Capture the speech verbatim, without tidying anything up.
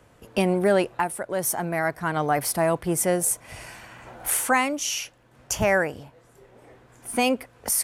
in really effortless Americana lifestyle pieces. French terry. Think